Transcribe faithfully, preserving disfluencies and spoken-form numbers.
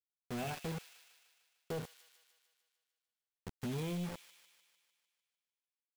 واحد صفر اثنين